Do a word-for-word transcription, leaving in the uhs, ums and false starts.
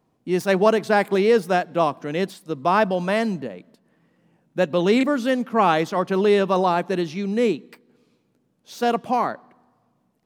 You say, what exactly is that doctrine? It's the Bible mandate that believers in Christ are to live a life that is unique, set apart,